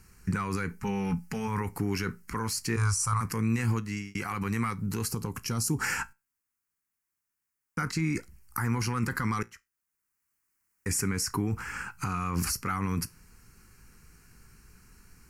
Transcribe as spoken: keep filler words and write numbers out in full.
naozaj po pol roku, že proste sa na to nehodí alebo nemá dostatok času. Stačí aj možno len taká maličká es em esku v správnom